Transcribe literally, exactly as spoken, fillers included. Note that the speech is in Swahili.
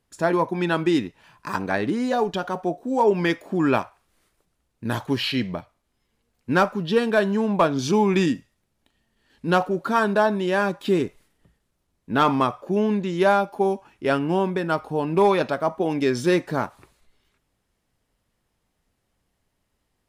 Mstari wa kumi na mbili, angalia utakapokuwa umekula na kushiba na kujenga nyumba nzuri na kukaa ndani yake, na makundi yako ya ng'ombe na kondoo yatakapoongezeka.